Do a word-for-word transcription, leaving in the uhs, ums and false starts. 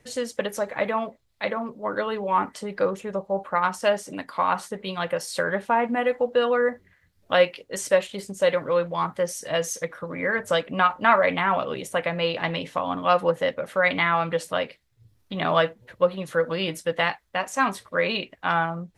but it's like, I don't, I don't really want to go through the whole process and the cost of being like a certified medical biller. Like, especially since I don't really want this as a career. It's like, not, not right now, at least. Like I may, I may fall in love with it, but for right now, I'm just like, you know, like looking for leads, but that, that sounds great. Um,